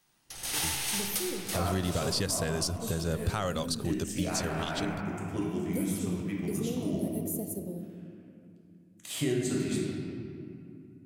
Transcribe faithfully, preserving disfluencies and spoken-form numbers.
I was reading about this yesterday. There's a, there's a paradox called the beta region. This is accessible. Kids of these